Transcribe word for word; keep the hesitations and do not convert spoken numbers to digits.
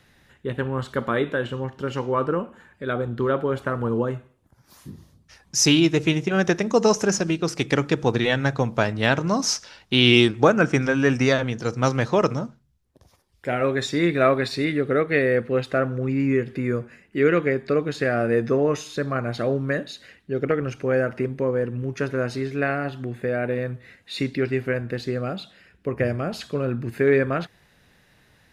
y hacemos una escapadita y somos tres o cuatro, la aventura puede estar muy guay. Sí, definitivamente. Tengo dos, tres amigos que creo que podrían acompañarnos. Y bueno, al final del día, mientras más mejor, ¿no? Claro que sí, claro que sí. Yo creo que puede estar muy divertido. Yo creo que todo lo que sea de dos semanas a un mes, yo creo que nos puede dar tiempo a ver muchas de las islas, bucear en sitios diferentes y demás. Porque además, con el buceo y demás,